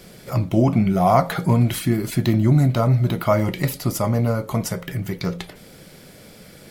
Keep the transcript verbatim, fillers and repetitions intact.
am Boden lag und für, für den Jungen dann mit der K J F zusammen ein Konzept entwickelt.